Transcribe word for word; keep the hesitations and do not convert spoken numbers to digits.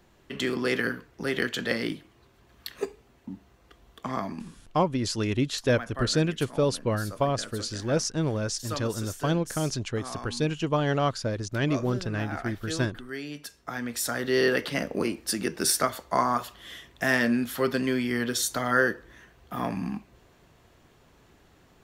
do later later today. Um, Obviously, at each step, the percentage of feldspar and phosphorus is less and less until in the final concentrates, the percentage of iron oxide is ninety-one to ninety-three percent. I feel great. I'm excited. I can't wait to get this stuff off and for the new year to start. Um,